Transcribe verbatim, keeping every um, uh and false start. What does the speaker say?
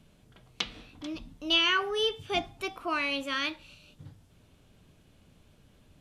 Now we put the corners on.